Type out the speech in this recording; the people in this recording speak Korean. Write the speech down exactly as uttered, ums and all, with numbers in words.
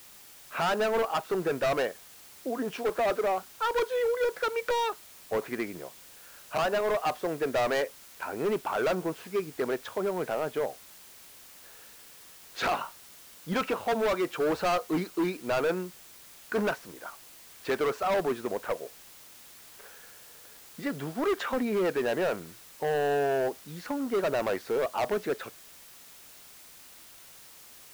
한양으로 압송된 다음에 우린 죽었다 하더라. 아버지 우리 어떡합니까? 어떻게 되긴요. 한양으로 압송된 다음에 당연히 반란군 수괴이기 때문에 처형을 당하죠. 자, 이렇게 허무하게 조사의의 나는 끝났습니다. 제대로 싸워보지도 못하고. 이제 누구를 처리해야 되냐면 어, 이성계가 남아있어요. 아버지가 저